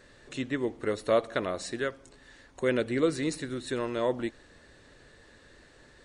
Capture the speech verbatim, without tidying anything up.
kidivog preostatka nasilja koje nadilazi institucionalne oblike